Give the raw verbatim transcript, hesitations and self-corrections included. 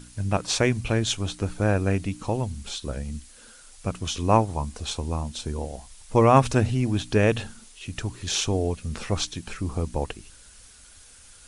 In that same place was the fair Lady Colombe slain, that was love unto Sir Lanceor. For after he was dead, she took his sword and thrust it through her body.